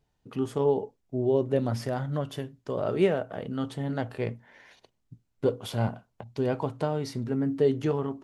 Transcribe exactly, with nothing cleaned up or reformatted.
Incluso hubo demasiadas noches, todavía hay noches en las que, o sea, estoy acostado y simplemente lloro